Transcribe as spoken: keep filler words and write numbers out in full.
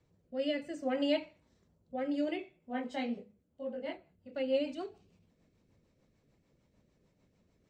y axis one year, one unit, one child போட்டுருக்கேன். இப்போ ஏஜும்